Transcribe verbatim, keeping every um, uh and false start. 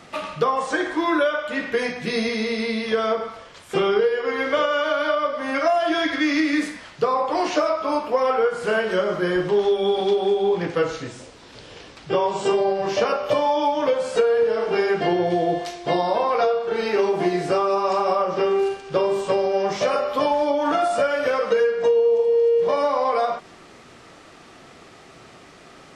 Dans ces couleurs qui pétillent, feu et rumeur, muraille grise, dans ton château, toi le Seigneur des beaux, n'est pas suisse. Dans son château, le Seigneur des beaux, prend la pluie au visage. Dans son château, le Seigneur des beaux, prend la